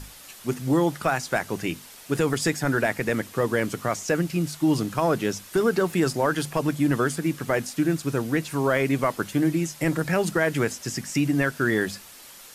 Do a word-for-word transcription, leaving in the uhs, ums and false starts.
With world-class faculty, with over six hundred academic programs across seventeen schools and colleges, Philadelphia's largest public university provides students with a rich variety of opportunities and propels graduates to succeed in their careers.